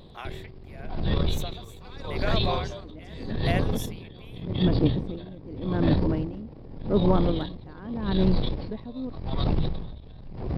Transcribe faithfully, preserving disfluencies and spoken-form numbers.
आशिक्य सहस्रनिगाबाणु L C P مشيخ سيدنا الإمام الخميني رضوان الله تعالى عليه بحضور